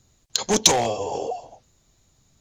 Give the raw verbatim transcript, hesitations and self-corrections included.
Kabuto!